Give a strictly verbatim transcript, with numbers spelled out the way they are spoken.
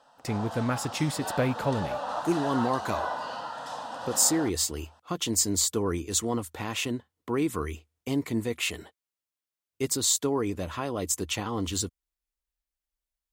with the Massachusetts Bay Colony. Good one, Marco. But seriously, Hutchinson's story is one of passion, bravery, and conviction. It's a story that highlights the challenges of